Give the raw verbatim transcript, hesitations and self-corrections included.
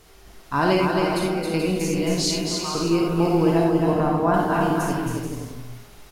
Ahalegin batzuk egin ziren sintoma horiek modu eraginkorragoan arintzeko.